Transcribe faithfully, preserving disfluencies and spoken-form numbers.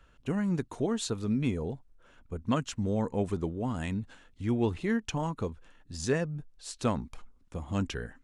during the course of the meal, but much more over the wine, you will hear talk of Zeb Stump, the hunter.